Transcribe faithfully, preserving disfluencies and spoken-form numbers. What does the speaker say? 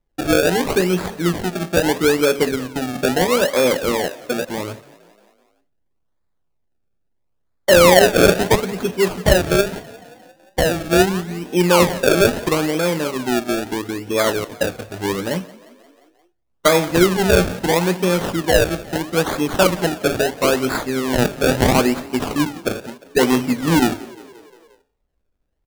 Foi no sítio do pé que eu já estou no sítio do pé dela, é, é, telefone. É, você tem que discutir esse talvez, talvez, e não, Nostromo, não é o nome do, do, do, do, do área que está fazendo, né? Talvez o Nostromo tenha sido feito assim, sabe quando também faz assim, uma memória específica, que a gente viu?